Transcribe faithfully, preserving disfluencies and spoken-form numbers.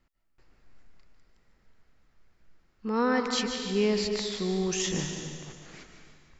мальчик ест суши